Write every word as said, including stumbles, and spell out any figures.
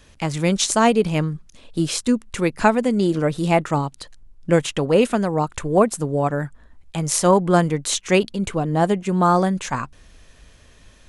As Wrench sighted him, he stooped to recover the needler he had dropped, lurched away from the rock towards the water, and so blundered straight into another Jumalan trap.